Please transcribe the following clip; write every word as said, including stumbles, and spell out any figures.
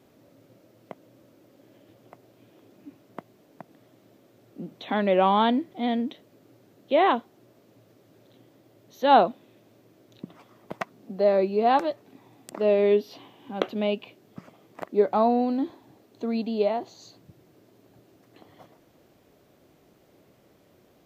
turn it on, and yeah. So, there you have it. There's how to make your own three D S.